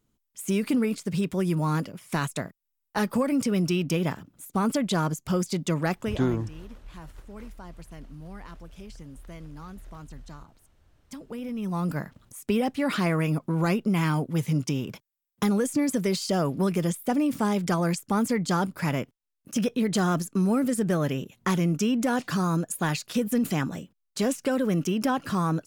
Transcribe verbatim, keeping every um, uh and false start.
so you can reach the people you want faster. According to Indeed data, sponsored jobs posted directly on Indeed have forty-five percent more applications than non-sponsored jobs. Don't wait any longer. Speed up your hiring right now with Indeed. And listeners of this show will get a seventy-five dollars sponsored job credit to get your jobs more visibility at Indeed.com slash kids and family. Just go to Indeed.com